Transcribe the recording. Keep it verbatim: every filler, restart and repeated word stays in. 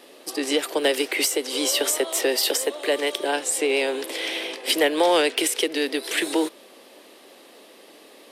De dire qu'on a vécu cette vie sur cette, sur cette planète-là, c'est euh, finalement, euh, qu'est-ce qu'il y a de, de plus beau ?